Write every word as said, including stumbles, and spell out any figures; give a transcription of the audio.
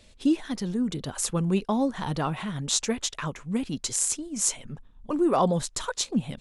He had eluded us when we all had our hands stretched out ready to seize him, when we were almost touching him.